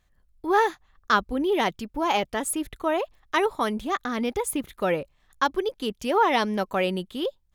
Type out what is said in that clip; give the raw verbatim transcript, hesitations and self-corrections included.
ৱাহ! আপুনি ৰাতিপুৱা এটা শ্বিফ্ট কৰে আৰু সন্ধিয়া আন এটা শ্বিফ্ট কৰে! আপুনি কেতিয়াও আৰাম নকৰে নেকি?